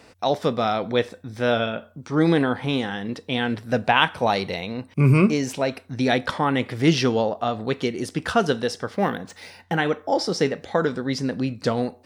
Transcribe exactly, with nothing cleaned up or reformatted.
Elphaba with the broom in her hand and the backlighting mm-hmm. is like the iconic visual of Wicked is because of this performance. And I would also say that part of the reason that we don't